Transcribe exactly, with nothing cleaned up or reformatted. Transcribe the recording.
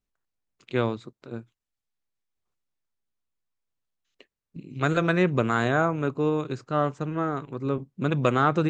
क्या हो सकता है? मतलब मैंने बनाया, मेरे को इसका आंसर ना, मतलब मैंने बना तो